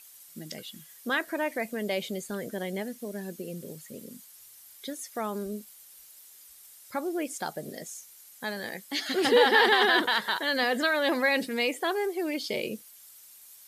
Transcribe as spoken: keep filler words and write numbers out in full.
recommendation? My product recommendation is something that I never thought I would be endorsing, just from probably stubbornness. I don't know. I don't know. It's not really on brand for me. Stubborn? Who is she?